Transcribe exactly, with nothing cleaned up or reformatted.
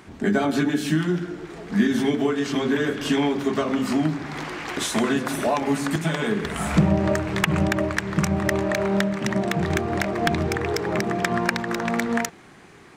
Mesdames et messieurs, les ombres légendaires qui entrent parmi vous sont les trois mousquetaires.